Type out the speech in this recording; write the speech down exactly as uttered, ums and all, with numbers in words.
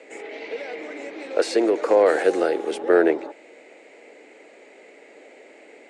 A single car headlight was burning.